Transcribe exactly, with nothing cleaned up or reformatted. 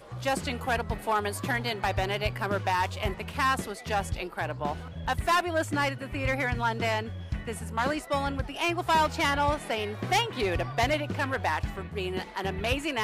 Just incredible performance turned in by Benedict Cumberbatch, and the cast was just incredible. A fabulous night at the theater here in London. This is Marlise Boland with the Anglophile Channel saying thank you to Benedict Cumberbatch for being an amazing actor.